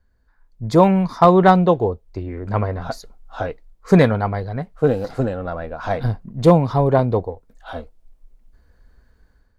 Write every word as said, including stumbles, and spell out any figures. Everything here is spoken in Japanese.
ジョン・ハウランド号っていう名前なんですよ。はい。はい、船の名前がね。船の、船の名前が。はい。ジョン・ハウランド号。はい。